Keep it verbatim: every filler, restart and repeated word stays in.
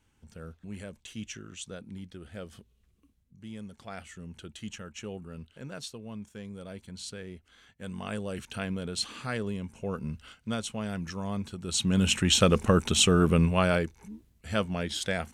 There, we have teachers that need to have be in the classroom to teach our children. And that's the one thing that I can say in my lifetime that is highly important. And that's why I'm drawn to this ministry, Set Apart to Serve, and why I have my staff